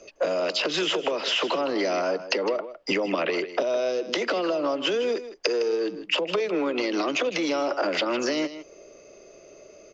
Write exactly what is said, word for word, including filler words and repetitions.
Chapsi Soba Sukan Ya Deva Yomare. Dekala Nanzu, Chokbe Ngone Lancho Diyan Ranzen.